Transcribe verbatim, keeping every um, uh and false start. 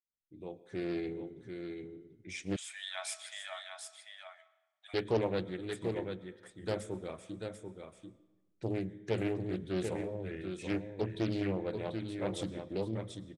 Donc, euh, donc euh, je me suis inscrit à une école, on va dire, une école, on va dire, d'infographie, d'infographie, pour une période de deux ans. Et j'ai obtenu, on va dire, un petit diplôme,